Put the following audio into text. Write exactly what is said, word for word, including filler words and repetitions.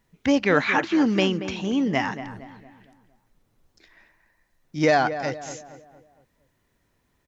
bigger. How do you maintain that? Yeah, it's